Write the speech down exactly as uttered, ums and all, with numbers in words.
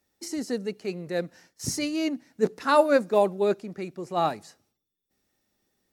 of the kingdom, seeing the power of God work in people's lives.